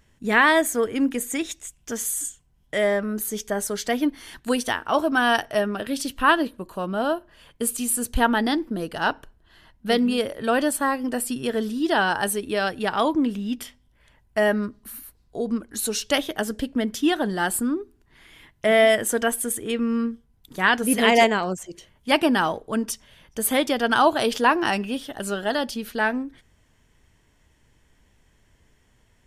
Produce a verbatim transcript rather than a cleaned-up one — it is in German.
ja, so im Gesicht, das ähm, sich da so stechen. Wo ich da auch immer ähm, richtig Panik bekomme, ist dieses Permanent-Make-up. Wenn mhm. mir Leute sagen, dass sie ihre Lider, also ihr, ihr Augenlid, ähm, oben so stechen, also pigmentieren lassen, äh, sodass das eben, ja, das wie ein Eyeliner ja, aussieht. Ja, genau. Und das hält ja dann auch echt lang eigentlich, also relativ lang.